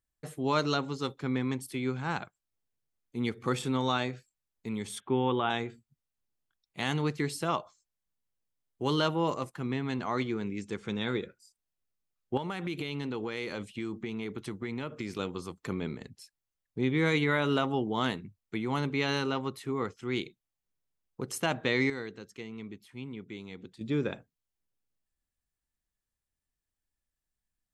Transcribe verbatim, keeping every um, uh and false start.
what levels of commitments do you have in your personal life, in your school life, and with yourself? What level of commitment are you in these different areas? What might be getting in the way of you being able to bring up these levels of commitment? Maybe you're, you're at level one, but you want to be at a level two or three. What's that barrier that's getting in between you being able to do that?